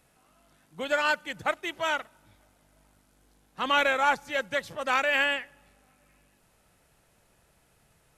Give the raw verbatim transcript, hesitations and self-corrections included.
गुजरात की धरती पर हमारे राष्ट्रीय अध्यक्ष पधारे हैं।